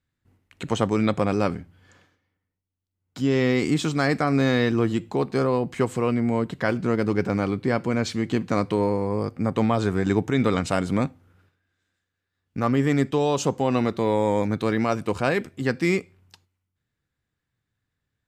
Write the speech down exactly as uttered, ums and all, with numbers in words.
και πόσα μπορεί να παραλάβει. Και ίσως να ήταν λογικότερο, πιο φρόνιμο και καλύτερο για τον καταναλωτή από ένα σημείο και έπειτα να το, να το μάζευε λίγο πριν το λανσάρισμα, να μην δίνει τόσο πόνο με το, με το ρημάδι το hype, γιατί